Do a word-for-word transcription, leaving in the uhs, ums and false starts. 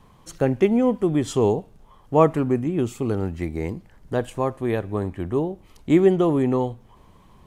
continue to be so, what will be the useful energy gain? That is what we are going to do, even though we know